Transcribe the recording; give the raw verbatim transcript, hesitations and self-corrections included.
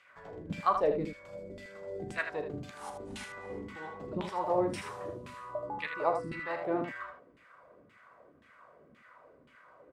I'll take it. Accept it. Close all doors. Get the oxygen back on.